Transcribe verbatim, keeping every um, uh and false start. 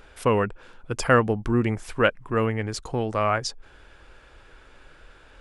forward, a terrible brooding threat growing in his cold eyes.